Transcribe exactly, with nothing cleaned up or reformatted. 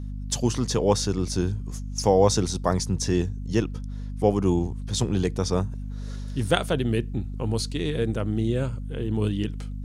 trussel til oversættelse for oversættelsesbranchen til hjælp. Hvor vil du personligt lægge dig så? I hvert fald i midten, og måske endda mere imod hjælp.